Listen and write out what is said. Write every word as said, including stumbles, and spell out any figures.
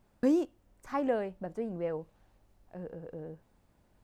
เฮ้ยใช่เลยแบบเจ้าหญิงเวลเออเออเออ